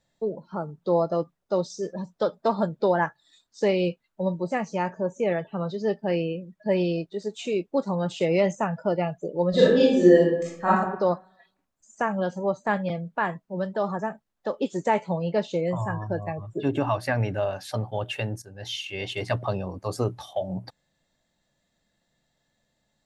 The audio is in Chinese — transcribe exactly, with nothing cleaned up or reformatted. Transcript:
不很多都都是都都很多啦，所以我们不像其他科系的人，他们就是可以可以就是去不同的学院上课这样子，我们就一直差不多上了差不多三年半，我们都好像都一直在同一个学院上课这样子，哦、就就好像你的生活圈子的学学校朋友都是同。